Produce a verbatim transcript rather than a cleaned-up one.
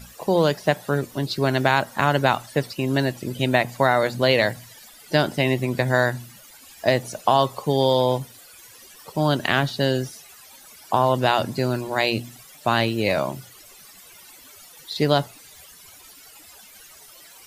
cool, except for when she went about out about fifteen minutes and came back four hours later. Don't say anything to her. It's all cool. Cool and Asha's all about doing right by you. She left